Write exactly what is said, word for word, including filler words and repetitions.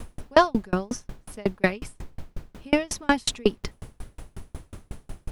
"Well, girls," said Grace, "here is my street.